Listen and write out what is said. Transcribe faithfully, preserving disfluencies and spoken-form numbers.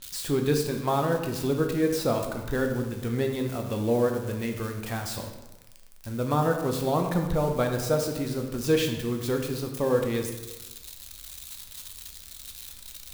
to a distant monarch is liberty itself compared with the dominion of the lord of the neighboring castle. And the monarch was long compelled by necessities of position to exert his authority as